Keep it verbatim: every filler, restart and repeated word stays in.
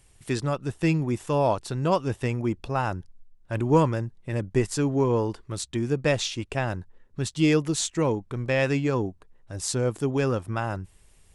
Life is not the thing we thought, and not the thing we plan, and woman, in a bitter world, must do the best she can, must yield the stroke, and bear the yoke, and serve the will of man.